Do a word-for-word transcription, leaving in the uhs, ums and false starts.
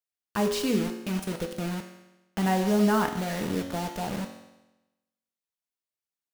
I choose, answered the king, and I will not marry your goddaughter.